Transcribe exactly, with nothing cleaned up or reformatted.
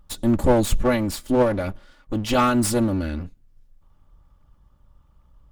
in Coral Springs, Florida, with John Zimmerman.